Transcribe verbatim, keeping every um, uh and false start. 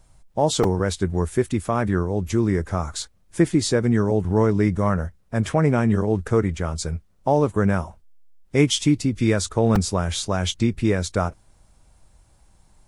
Also arrested were fifty-five-year-old Julia Cox, fifty-seven-year-old Roy Lee Garner, and twenty-nine-year-old Cody Johnson, all of Grinnell. H T T P S colon slash slash D P S dot